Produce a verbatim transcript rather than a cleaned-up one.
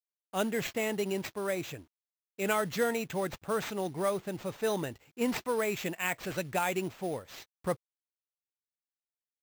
Understanding inspiration. In our journey towards personal growth and fulfillment, inspiration acts as a guiding force,